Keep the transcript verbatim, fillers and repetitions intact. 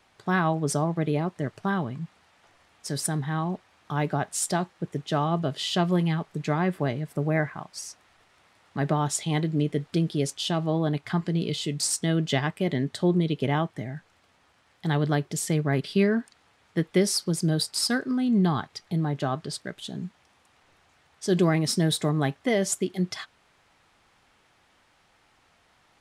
plow was already out there plowing, so somehow I got stuck with the job of shoveling out the driveway of the warehouse. My boss handed me the dinkiest shovel and a company-issued snow jacket and told me to get out there. And I would like to say right here that this was most certainly not in my job description. So during a snowstorm like this, the entire